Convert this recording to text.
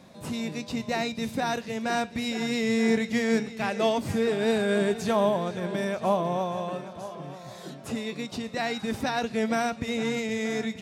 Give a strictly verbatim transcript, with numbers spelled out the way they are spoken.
تیغی که دید فرق من bir gün غلاف جانم آل تیغی که دید فرق من bir